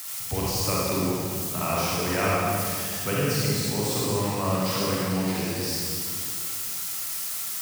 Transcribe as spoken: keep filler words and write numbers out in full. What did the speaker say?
podstatu nášho ja. Vedeckým spôsobom človek môže ísť